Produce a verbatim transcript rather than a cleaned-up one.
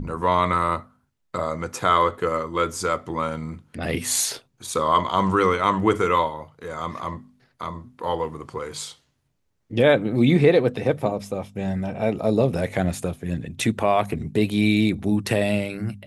Nirvana, uh, Metallica, Led Zeppelin. Nice. So I'm I'm really I'm with it all. Yeah, I'm I'm I'm all over the place. Yeah, well, you hit it with the hip hop stuff, man. I I love that kind of stuff, man. And Tupac and Biggie, Wu-Tang,